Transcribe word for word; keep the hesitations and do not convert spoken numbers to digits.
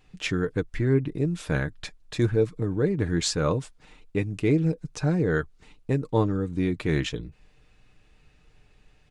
Nature appeared, in fact, to have arrayed herself in gala attire in honor of the occasion.